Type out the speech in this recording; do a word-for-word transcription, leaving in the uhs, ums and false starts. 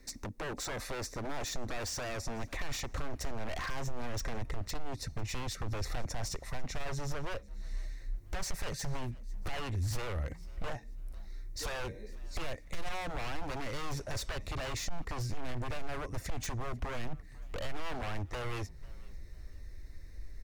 the box office, the merchandise sales, and the cash of content that it has and that it's going to continue to produce with those fantastic franchises of it, that's effectively valued at zero. Yeah. So, yeah, in our mind, and it is a speculation because, you know, we don't know what the future will bring, but in our mind there is